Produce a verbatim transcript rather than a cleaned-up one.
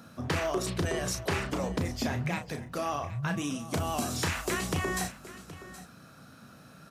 Dos, tres, cuatro, bitch, I got to go. Adiós.